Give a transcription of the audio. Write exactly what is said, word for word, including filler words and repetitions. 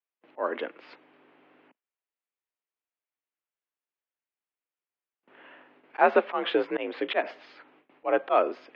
origins. As the function's name suggests, what it does